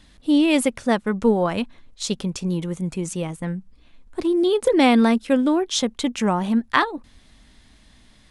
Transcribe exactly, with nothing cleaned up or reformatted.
He is a clever boy," she continued with enthusiasm, "but he needs a man like your lordship to draw him out."